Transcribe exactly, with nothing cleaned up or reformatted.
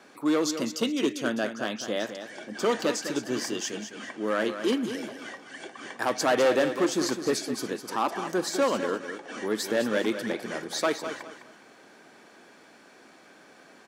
Wheels continue to turn that crankshaft until it gets to the position where I inhale. Outside air then pushes the piston to the top of the cylinder, where it's then ready to make another cycle.